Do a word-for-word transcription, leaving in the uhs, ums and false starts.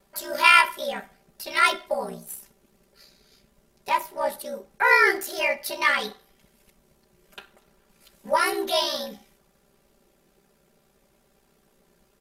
to have here tonight, boys. That's what you earned here tonight. One game.